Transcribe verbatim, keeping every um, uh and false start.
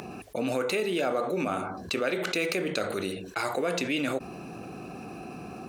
Omu hoteri y'abaguma tibari kuteeka ebitakuri ahakuba tibiineho